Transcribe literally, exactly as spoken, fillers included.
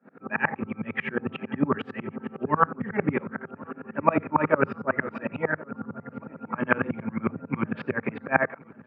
go back and you make sure that you do or save before, you're going to be okay. And like like I was like I was saying here, I know that you can move move the staircase back,